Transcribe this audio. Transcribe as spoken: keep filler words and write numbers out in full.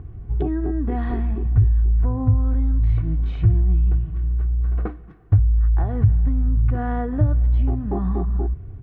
and I fall into Jimmy. I think I loved you more.